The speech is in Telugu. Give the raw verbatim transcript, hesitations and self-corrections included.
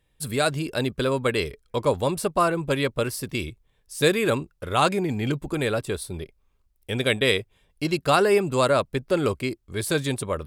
వ్యాధి అని పిలువబడే ఒక వంశపారంపర్య పరిస్థితి శరీరం రాగిని నిలుపుకునేలా చేస్తుంది, ఎందుకంటే ఇది కాలేయం ద్వారా పిత్తంలోకి విసర్జించబడదు.